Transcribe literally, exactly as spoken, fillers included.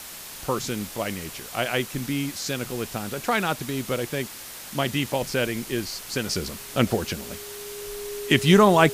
person by nature. I, I can be cynical at times. I try not to be, but I think my default setting is cynicism, unfortunately. If you don't like